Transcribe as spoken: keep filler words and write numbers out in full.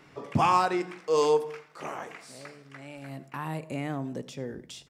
the body of Christ. Amen. I am the church.